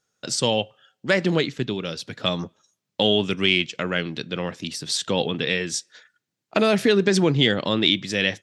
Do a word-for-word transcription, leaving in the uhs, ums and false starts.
So red and white fedora has become all the rage around the northeast of Scotland. It is another fairly busy one here on the A B Z F